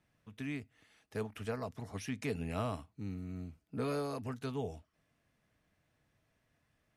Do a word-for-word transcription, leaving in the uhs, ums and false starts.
것들이 대북 투자를 앞으로 할 수 있겠느냐. 음. 내가 볼 때도